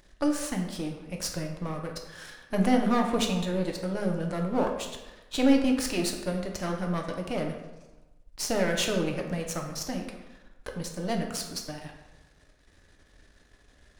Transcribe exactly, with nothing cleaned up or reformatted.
"Oh, thank you," exclaimed Margaret, and then, half wishing to read it alone and unwatched, she made the excuse of going to tell her mother again. Sarah surely had made some mistake, that Mister Lennox was there.